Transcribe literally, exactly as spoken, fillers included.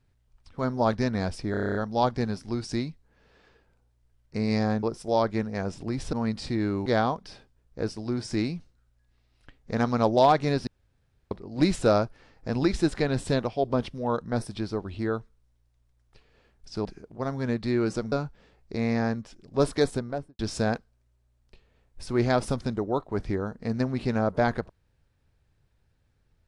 who I'm logged in as here. I'm logged in as Lucy. And let's log in as Lisa. I'm going to log out as Lucy. And I'm going to log in as Lisa. And Lisa's going to send a whole bunch more messages over here. So what I'm going to do is I'm going to, and let's get some messages sent. So we have something to work with here. And then we can uh, back up.